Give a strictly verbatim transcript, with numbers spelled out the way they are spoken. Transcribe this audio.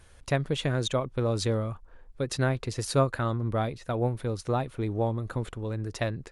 Temperature has dropped below zero, but tonight it is so calm and bright that one feels delightfully warm and comfortable in the tent.